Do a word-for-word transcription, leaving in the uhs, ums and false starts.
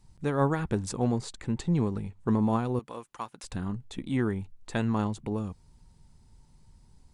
There are rapids almost continually from a mile above Prophetstown to Erie, ten miles below.